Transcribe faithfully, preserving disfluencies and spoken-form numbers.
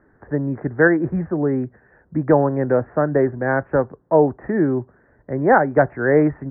then you could very easily be going into a Sunday's matchup oh two, and yeah, you got your ace, and